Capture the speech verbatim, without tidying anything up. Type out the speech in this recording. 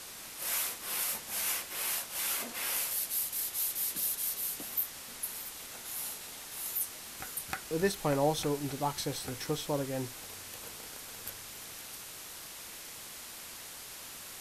At this point also opens up access to the truss rod again.